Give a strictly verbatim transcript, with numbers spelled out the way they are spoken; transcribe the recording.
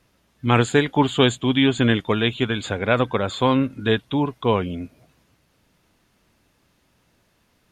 Marcel cursó estudios en el Colegio del Sagrado Corazón de Tourcoing.